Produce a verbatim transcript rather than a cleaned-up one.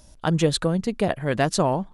I'm just going to get her, that's all.